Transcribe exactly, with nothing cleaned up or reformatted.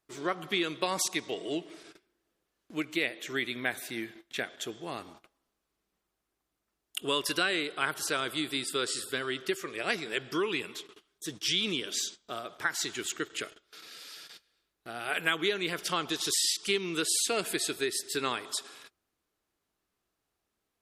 rugby and basketball would get reading Matthew chapter one. Well, today, I have to say, I view these verses very differently. I think they're brilliant. It's a genius uh, passage of Scripture. Uh, now, we only have time to, to skim the surface of this tonight.